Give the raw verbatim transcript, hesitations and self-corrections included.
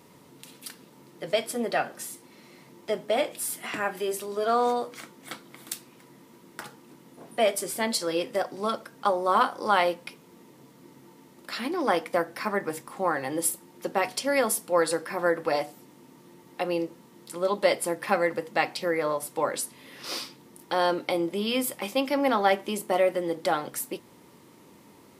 The Bits and the Dunks. The Bits have these little bits, essentially, that look a lot like, kind of like they're covered with corn, and this, the bacterial spores are covered with, I mean, the little bits are covered with bacterial spores. Um, and these, I think I'm going to like these better than the Dunks.